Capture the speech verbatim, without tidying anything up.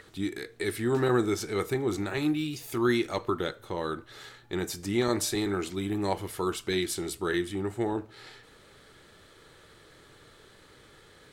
Do you, if you remember this, I think it was ninety-three Upper Deck card, and it's Deion Sanders leading off of first base in his Braves uniform.